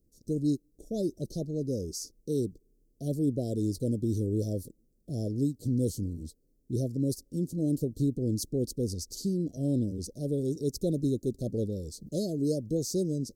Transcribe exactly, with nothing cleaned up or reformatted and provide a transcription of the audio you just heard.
It's going to be quite a couple of days. Abe, everybody is going to be here. We have uh, elite commissioners. We have the most influential people in sports business, team owners. Ever. It's going to be a good couple of days. And we have Bill Simmons